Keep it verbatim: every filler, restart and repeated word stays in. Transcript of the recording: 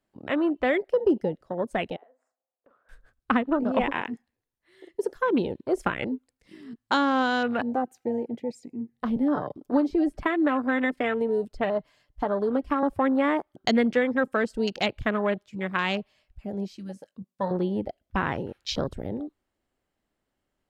I mean, there can be good cults, I guess. I don't know. Yeah. It's a commune. It's fine. Um, That's really interesting. I know. When she was ten, though, her and her family moved to Petaluma, California. And then during her first week at Kenilworth Junior High, apparently she was bullied by children.